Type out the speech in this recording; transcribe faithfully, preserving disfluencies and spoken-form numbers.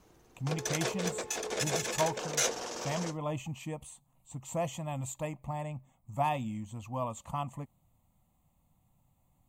communications, business culture, family relationships, succession and estate planning, values, as well as conflict